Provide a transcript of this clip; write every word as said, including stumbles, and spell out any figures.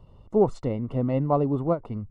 Thorstein came in while he was working,